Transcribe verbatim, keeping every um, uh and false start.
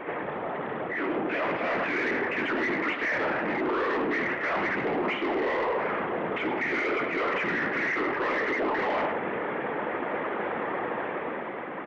Downtime today. Kids are waiting for Santa. We're uh, waiting for families to come over, so uh, so we uh, took the opportunity to finish up the project that we're working on.